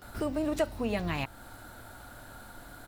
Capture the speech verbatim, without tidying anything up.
คือไม่รู้จะคุยยังไง